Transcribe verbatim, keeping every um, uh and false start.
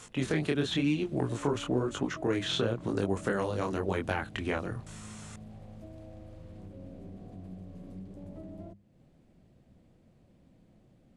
Do you think it is he? Were the first words which Grace said when they were fairly on their way back together.